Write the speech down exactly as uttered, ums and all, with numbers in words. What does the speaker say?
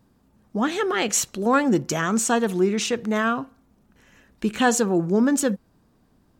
Why am I exploring the downside of leadership now? Because of a woman's